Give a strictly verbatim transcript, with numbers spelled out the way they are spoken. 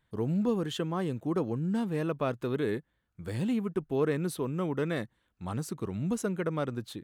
ரொம்ப வருஷமா என்கூட ஒன்னா வேல பார்த்தவரு வேலைய விட்டு போறேன்னு சொன்ன உடனே மனசுக்கு ரொம்ப சங்கடமா இருந்துச்சு.